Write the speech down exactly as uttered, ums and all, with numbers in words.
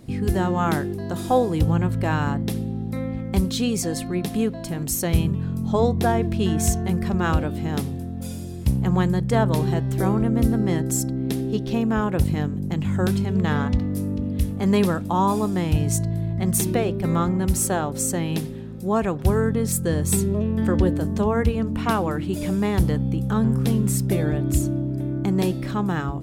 who thou art, the Holy One of God. And Jesus rebuked him, saying, Hold thy peace, and come out of him. And when the devil had thrown him in the midst, he came out of him, and hurt him not. And they were all amazed, and spake among themselves, saying, What a word is this! For with authority and power he commandeth the unclean spirits, and they come out.